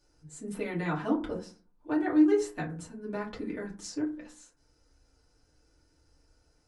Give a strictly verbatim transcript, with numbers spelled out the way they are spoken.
Since they are now helpless, why not release them and send them back to the Earth's surface?